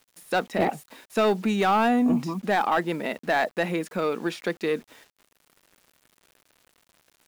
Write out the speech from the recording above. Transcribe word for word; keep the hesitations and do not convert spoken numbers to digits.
subtext. Yeah. So beyond mm-hmm. that argument that the Hays Code restricted